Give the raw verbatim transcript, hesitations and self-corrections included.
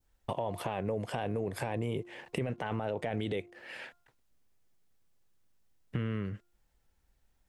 อ้อมค่านมค่านู่นค่านี่ที่มันตามมากับการมีเด็กอืม